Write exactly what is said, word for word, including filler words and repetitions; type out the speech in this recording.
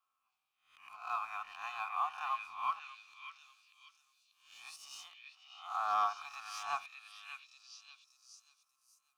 Ah, regardez, là, il y a un terrain. Juste ici, à côté de ça.